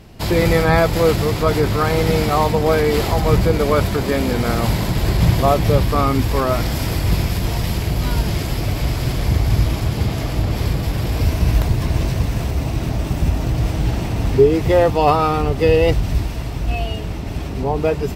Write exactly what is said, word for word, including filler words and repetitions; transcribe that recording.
See, Indianapolis looks like it's raining all the way almost into West Virginia now. Lots of fun for us. Be careful, hon, okay? Okay. I'm going back to